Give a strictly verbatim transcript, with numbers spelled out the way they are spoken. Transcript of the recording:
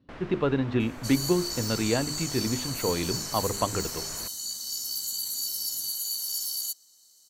രണ്ടായിരത്തി പതിനഞ്ചിൽ big boss എന്ന റിയാലിറ്റി ടെലിവിഷൻ ഷോയിലും അവർ പങ്കെടുത്തു.